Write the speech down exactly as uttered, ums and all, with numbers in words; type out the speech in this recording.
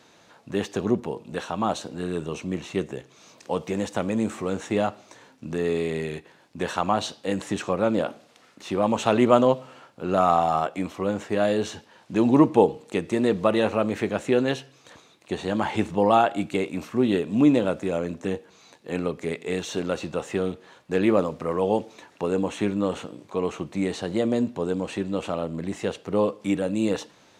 de este grupo, de Hamás, desde dos mil siete, o tienes también influencia de, de Hamás en Cisjordania. Si vamos al Líbano, la influencia es de un grupo que tiene varias ramificaciones, que se llama Hezbollah y que influye muy negativamente en lo que es la situación del Líbano. Pero luego podemos irnos con los hutíes a Yemen, podemos irnos a las milicias pro-iraníes